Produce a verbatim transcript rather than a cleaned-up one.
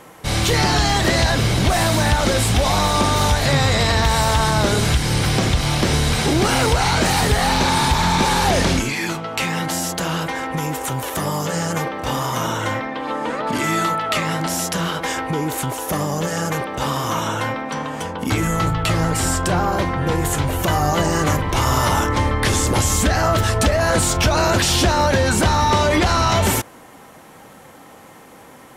Killing, when will this war end? When will it end? You can't stop me from falling apart. You can't stop me from falling apart. You can't stop me from falling apart. Cause my self-destruction is all your